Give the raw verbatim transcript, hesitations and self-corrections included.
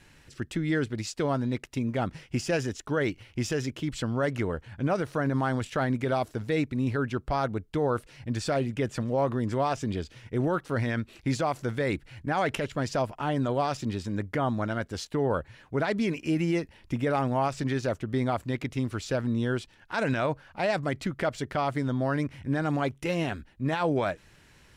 for two years, but he's still on the nicotine gum. He says it's great. He says it keeps him regular. Another friend of mine was trying to get off the vape, and he heard your pod with Dorf and decided to get some Walgreens lozenges. It worked for him. He's off the vape. Now I catch myself eyeing the lozenges and the gum when I'm at the store. Would I be an idiot to get on lozenges after being off nicotine for seven years? I don't know. I have my two cups of coffee in the morning, and then I'm like, damn, now what?